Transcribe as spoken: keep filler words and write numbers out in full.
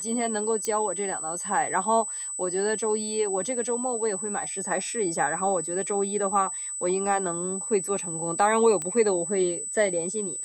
今天能够教我这两道菜，然后我觉得周一我这个周末我也会买食材试一下，然后我觉得周一的话我应该能会做成功。当然我有不会的我会再联系你。